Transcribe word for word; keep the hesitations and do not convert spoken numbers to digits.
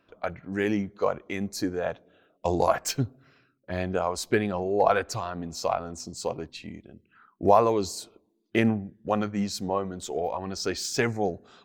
I really got into that a lot. And I was spending a lot of time in silence and solitude. And while I was in one of these moments, or I want to say several